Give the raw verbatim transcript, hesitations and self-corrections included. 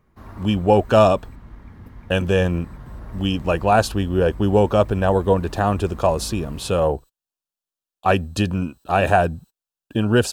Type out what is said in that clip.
we woke up and then we, like last week, we like we woke up and now we're going to town to the Coliseum. So I didn't, I had, in Riff's